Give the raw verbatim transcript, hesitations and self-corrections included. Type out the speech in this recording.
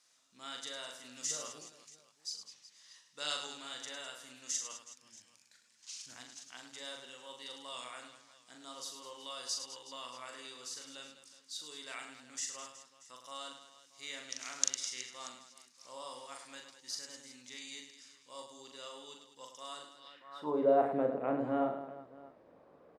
ما جاء في النشرة. باب ما جاء في النشرة. عن, عن جابر رضي الله عنه أن رسول الله صلى الله عليه وسلم سئل عن النشرة فقال هي من عمل الشيطان. رواه أحمد بسند جيد وأبو داود وقال سئل أحمد عنها